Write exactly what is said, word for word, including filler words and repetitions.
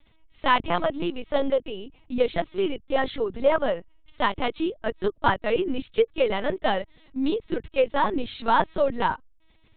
साठ्यामधली विसंगती यशस्वीरित्या शोधल्यावर साठ्याची अचूक पातळी निश्चित केल्यानंतर मी सुटकेचा निश्वास सोडला.